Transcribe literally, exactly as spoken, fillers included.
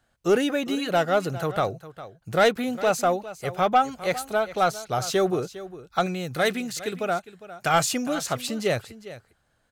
ओरैबायदि रागा जोंथावथाव, ड्राइभिं क्लासाव एफाबां एक्स्ट्रा क्लास लासेयावबो आंनि ड्राइभिं स्किलफोरा दासिमबो साबसिन जायाखै!